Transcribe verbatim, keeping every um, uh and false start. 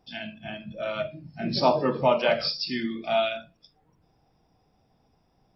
and and uh, and software projects to uh,